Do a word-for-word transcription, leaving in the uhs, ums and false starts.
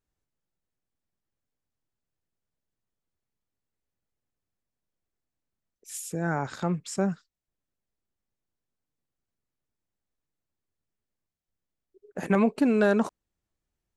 الساعة خمسة. احنا ممكن ناخد